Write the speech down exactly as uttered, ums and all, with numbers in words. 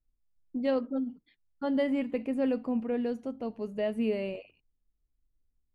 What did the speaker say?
Yo con, con decirte que solo compro los totopos de así de,